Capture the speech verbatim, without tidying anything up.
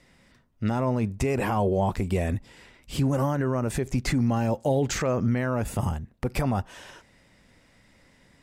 Not only did Hal walk again, he went on to run a fifty-two mile ultra marathon. But come on.